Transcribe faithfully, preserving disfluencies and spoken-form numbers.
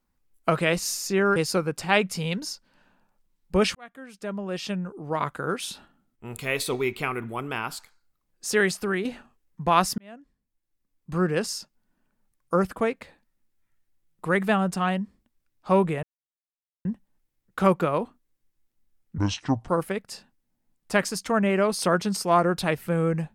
Okay, ser- so the tag teams, Bushwhackers, Demolition, Rockers. Okay, so we counted one mask. Series three, Bossman, Brutus, Earthquake, Greg Valentine, Hogan, Coco, Mister Perfect, Texas Tornado, Sergeant Slaughter, Typhoon,